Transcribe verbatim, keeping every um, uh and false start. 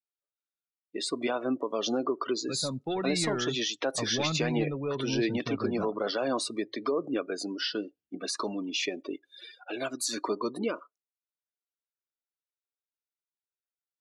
jest objawem poważnego kryzysu. Ale są przecież i tacy chrześcijanie, którzy nie tylko nie wyobrażają sobie tygodnia bez mszy i bez Komunii Świętej, ale nawet zwykłego dnia.